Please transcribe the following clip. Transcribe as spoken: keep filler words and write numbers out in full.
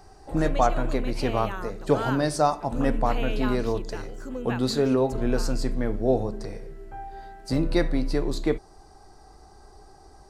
अपने पार्टनर के पीछे भागते हैं, जो हमेशा अपने पार्टनर के लिए रोते हैं, और दूसरे लोग रिलेशनशिप में वो होते हैं जिनके पीछे उसके